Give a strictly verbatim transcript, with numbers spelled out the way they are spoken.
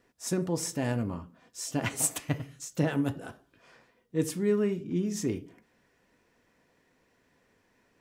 Simple stamina. St st stamina. It's really easy.